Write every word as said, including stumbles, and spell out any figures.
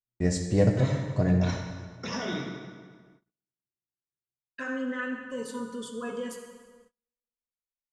Y despierto con el mar. Caminante son tus huellas.